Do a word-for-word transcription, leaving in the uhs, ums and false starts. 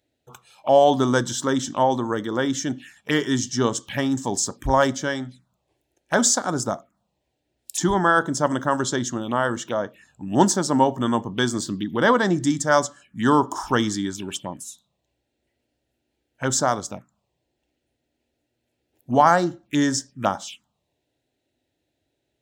all the legislation, all the regulation. It is just painful supply chain. How sad is that? Two Americans having a conversation with an Irish guy, and one says, I'm opening up a business, and be, without any details, you're crazy is the response. How sad is that? Why is that?